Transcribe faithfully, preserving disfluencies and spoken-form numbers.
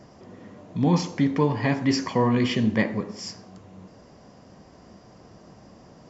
Most people have this correlation backwards.